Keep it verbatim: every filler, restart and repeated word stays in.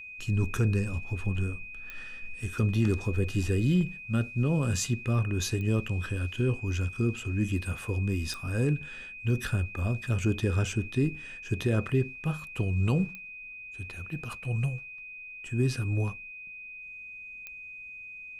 qui nous connaît en profondeur. Et comme dit le prophète Isaïe, « Maintenant, ainsi parle le Seigneur ton Créateur, ô Jacob, celui qui t'a formé Israël, ne crains pas, car je t'ai racheté, je t'ai appelé par ton nom, je t'ai appelé par ton nom, tu es à moi. »